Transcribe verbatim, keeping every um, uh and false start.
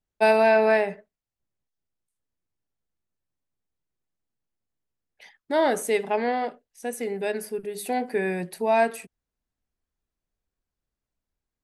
Ouais, ouais, ouais. Non, c'est vraiment, ça, c'est une bonne solution que toi, tu